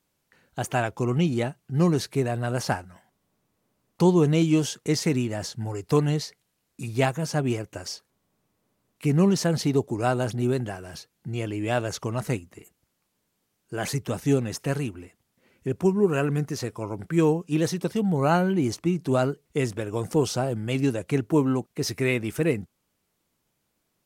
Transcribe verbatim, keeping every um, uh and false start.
Hasta la coronilla no les queda nada sano. Todo en ellos es heridas, moretones y llagas abiertas, que no les han sido curadas ni vendadas, ni aliviadas con aceite. La situación es terrible. El pueblo realmente se corrompió y la situación moral y espiritual es vergonzosa en medio de aquel pueblo que se cree diferente.